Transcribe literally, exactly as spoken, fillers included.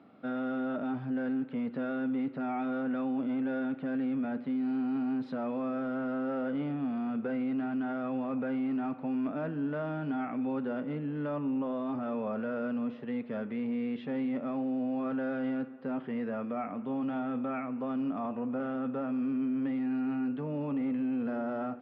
أهل الكتاب تعالوا إلى كلمة سواء بيننا وبينكم ألا نعبد إلا الله ولا نشرك به شيئا ولا يتخذ بعضنا بعضا أربابا من دون الله